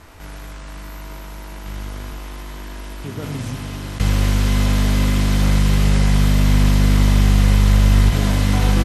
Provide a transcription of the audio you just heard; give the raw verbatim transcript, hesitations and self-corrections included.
Et la musique.